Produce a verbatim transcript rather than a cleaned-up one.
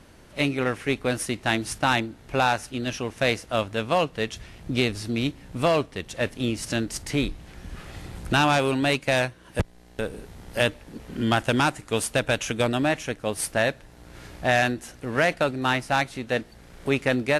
angular frequency times time plus initial phase of the voltage gives me voltage at instant t. Now I will make a, a, a mathematical step, a trigonometrical step, and recognize actually that we can get